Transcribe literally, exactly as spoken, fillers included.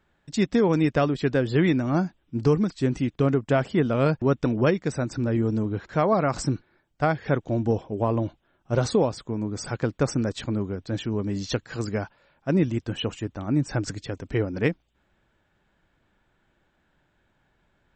Jite oni talu sheda jewi na dormil jenti dondup dahi la watang wai ka sansamna yonu ga kawa raxsim ta khar kombo walon raso askonu ga sakal tasna chkhnu ga zanshu wa meji chak khizga ani litun shokhche ta ani samsig chata pewanre